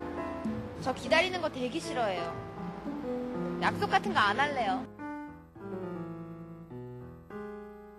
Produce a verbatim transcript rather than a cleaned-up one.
저 기다리는 거 되게 싫어해요. 약속 같은 거 안 할래요.